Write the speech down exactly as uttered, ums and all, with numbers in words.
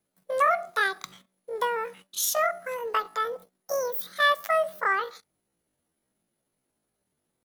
Note that the Show All button is helpful for